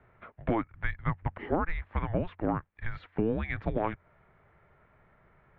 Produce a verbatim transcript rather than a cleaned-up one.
But the, the, the party, for the most part, is falling into line.